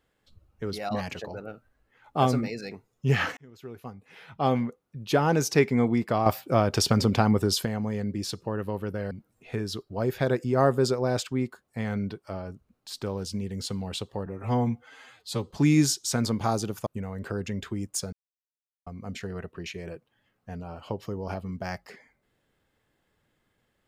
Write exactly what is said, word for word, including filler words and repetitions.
It was yeah, magical. That That's um, amazing. Yeah, it was really fun. Um, John is taking a week off uh, to spend some time with his family and be supportive over there. His wife had an E R visit last week and uh, still is needing some more support at home. So please send some positive, th- you know, encouraging tweets, and um, I'm sure he would appreciate it. And uh, hopefully we'll have him back